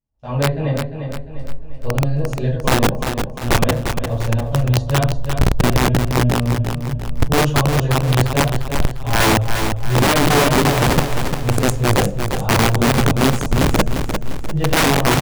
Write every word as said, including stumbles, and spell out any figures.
আমরা এখানে প্রথমে এখানে সিলেক্ট করব নামের অপশন আপনার মিস্টার পুরো শব্দ লিখুন মিস্টার আর যেটা